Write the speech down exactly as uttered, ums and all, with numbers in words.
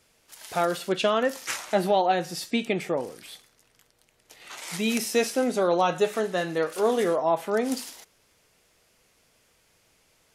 power switch on it, as well as the speed controllers. These systems are a lot different than their earlier offerings,